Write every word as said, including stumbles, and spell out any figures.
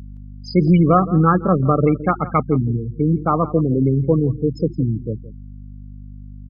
Seguiva un'altra sbarretta a capolino, che indicava come l'elenco non fosse finito.